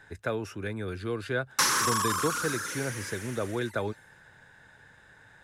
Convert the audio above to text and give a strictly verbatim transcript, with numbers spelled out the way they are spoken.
estado sureño de Georgia, donde dos elecciones de segunda vuelta hoy